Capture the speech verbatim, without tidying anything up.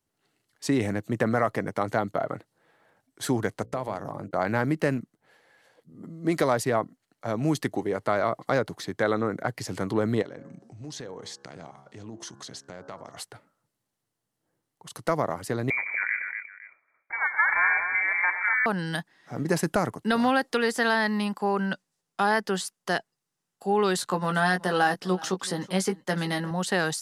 siihen, että miten me rakennetaan tämän päivän suhdetta tavaraan tai näin, miten, minkälaisia muistikuvia tai ajatuksia teillä noin äkkiseltään tulee mieleen museoista ja, ja luksuksesta ja tavarasta? Koska tavarahan siellä niin on. Mitä se tarkoittaa? No mulle tuli sellainen niin kuin ajatus, että kuuluisiko mun ajatella, että luksuksen esittäminen museoissa